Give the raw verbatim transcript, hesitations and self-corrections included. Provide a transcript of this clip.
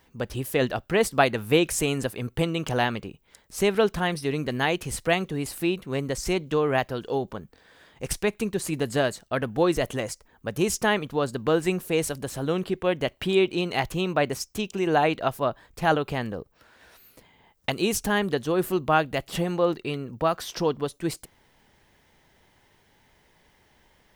but he felt oppressed by the vague sense of impending calamity. Several times during the night he sprang to his feet when the said door rattled open, expecting to see the judge or the boys at least, but this time it was the bulging face of the saloon keeper that peered in at him by the sticky light of a tallow candle. And each time the joyful bark that trembled in Buck's throat was twisted.